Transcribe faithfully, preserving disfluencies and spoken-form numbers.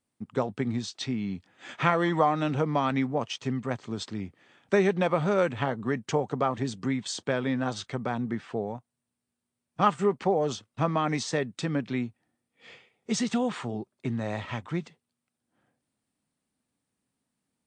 gulping his tea. Harry, Ron, and Hermione watched him breathlessly. They had never heard Hagrid talk about his brief spell in Azkaban before. After a pause, Hermione said timidly, "Is it awful in there, Hagrid?"